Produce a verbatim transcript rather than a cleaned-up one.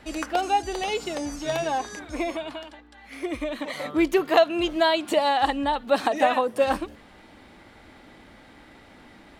Congratulations, Joanna. We took a midnight uh, nap at our hotel.